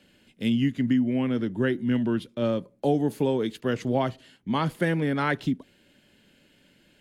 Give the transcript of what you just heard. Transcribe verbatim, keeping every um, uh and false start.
and you can be one of the great members of Overflow Express Wash. My family and I keep